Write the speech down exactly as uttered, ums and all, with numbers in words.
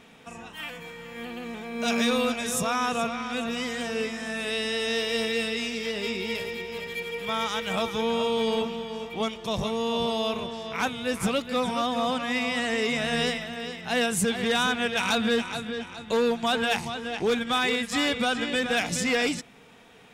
عيوني صارت مليح ما انهضوم وانقهور عن تركوني يا سفيان العبد وملح والما يجيب الملح شي